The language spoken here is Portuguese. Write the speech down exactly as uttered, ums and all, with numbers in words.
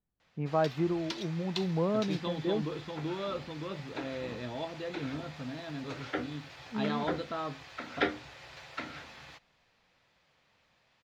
Invadir o, o mundo É humano, porque são, são, entendeu? do- são duas, são duas é, é Horda e Aliança, né? Um negócio assim. Aí a Horda tá, tá